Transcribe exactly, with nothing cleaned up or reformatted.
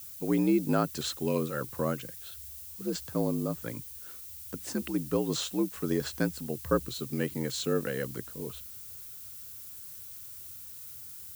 But we need not disclose our projects. Let us tell him nothing, but simply build a sloop for the ostensible purpose of making a survey of the coast.